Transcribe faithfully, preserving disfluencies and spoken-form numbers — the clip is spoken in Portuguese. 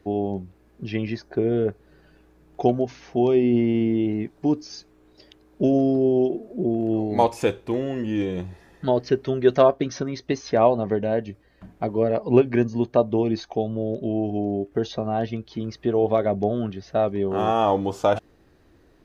o Gengis Khan, como foi. Putz, o. o Mao Tse Tung. Mao Tse Tung, eu tava pensando em especial, na verdade. Agora, grandes lutadores como o personagem que inspirou o Vagabond, sabe? O... Ah, o Musashi.